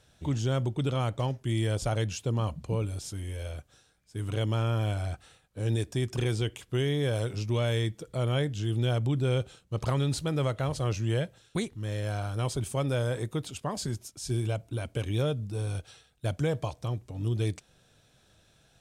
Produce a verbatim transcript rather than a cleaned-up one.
Beaucoup de gens, beaucoup de rencontres, puis euh, ça n'arrête justement pas. Là. C'est, euh, c'est vraiment euh, un été très occupé. Euh, je dois être honnête, j'ai venu à bout de me prendre une semaine de vacances en juillet. Oui. Mais euh, non, c'est le fun. De, écoute, je pense que c'est, c'est la, la période euh, la plus importante pour nous d'être